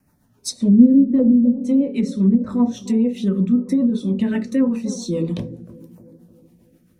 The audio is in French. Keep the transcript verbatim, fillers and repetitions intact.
Son irritabilité et son étrangeté firent douter de son caractère officiel.